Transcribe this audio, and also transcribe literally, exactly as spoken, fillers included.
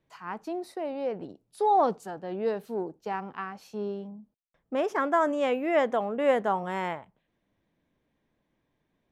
茶经岁月里作者的岳父江阿兴。没想到你也越懂略懂哎。